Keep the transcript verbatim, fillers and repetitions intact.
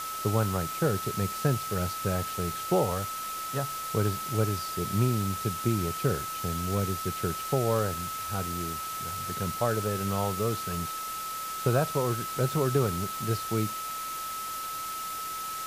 the One Right Church, it makes sense for us to actually explore yeah. what is what does it mean to be a church, and what is the church for, and how do you, you know, become part of it, and all of those things. So that's what we're that's what we're doing this week.